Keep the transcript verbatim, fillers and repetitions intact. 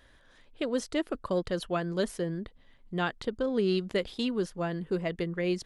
It was difficult as one listened not to believe that he was one who had been raised